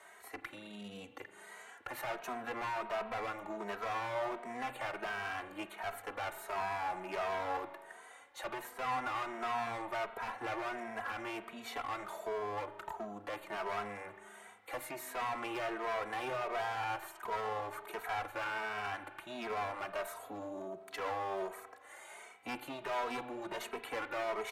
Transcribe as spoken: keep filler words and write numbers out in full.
سپید. پسر چون ز مادر برانگونه زاد، نکردند یک هفته بر سام یاد. شبستان آن نامور پهلوان، همه پیش آن خرد کودک نوان. کسی سام یل را نیارست گفت، که فرزند پیر آمد از خوب جفت. یکی دایه بودش به کردار